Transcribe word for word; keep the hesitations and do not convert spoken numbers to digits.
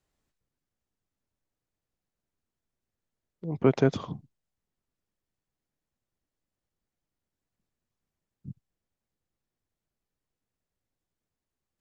Peut-être.